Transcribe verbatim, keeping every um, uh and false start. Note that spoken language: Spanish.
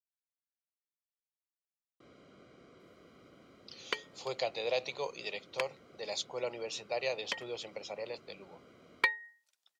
Fue catedrático y director de la Escuela Universitaria de Estudios Empresariales de Lugo.